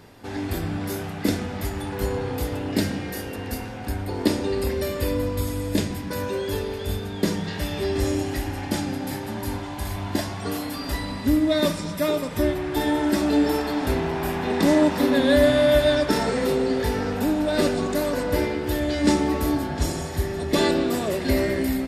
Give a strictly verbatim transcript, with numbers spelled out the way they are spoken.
Who else is gonna bring you a broken head? Who else is gonna bring you a bottle of wine?